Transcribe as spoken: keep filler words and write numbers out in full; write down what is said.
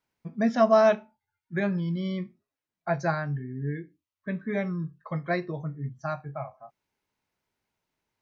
ไม่ทราบว่าเรื่องนี้นี่อาจารย์หรือเพื่อนๆคนใกล้ตัวคนอื่นทราบหรือเปล่าครับ